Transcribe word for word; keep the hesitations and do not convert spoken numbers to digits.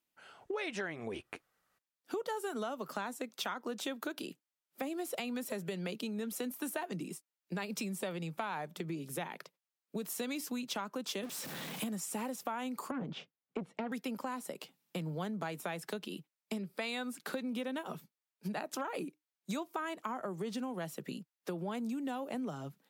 Wagering Week. Who doesn't love a classic chocolate chip cookie? Famous Amos has been making them since the seventies, nineteen seventy-five to be exact. With semi-sweet chocolate chips and a satisfying crunch, it's everything classic in one bite-sized cookie, and fans couldn't get enough. That's right. You'll find our original recipe, the one you know and love,